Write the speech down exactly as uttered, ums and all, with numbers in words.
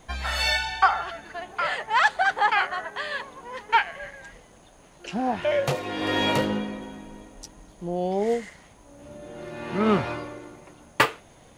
Mo. Hmm.